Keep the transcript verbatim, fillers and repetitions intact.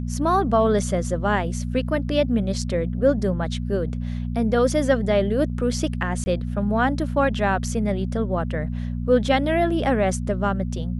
Small boluses of ice frequently administered will do much good, and doses of dilute prussic acid from one to four drops in a little water will generally arrest the vomiting.